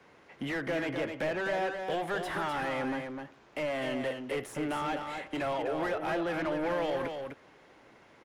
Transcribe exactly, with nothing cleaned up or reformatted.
you're going to get better at over time, and it's not, you know, I live in a world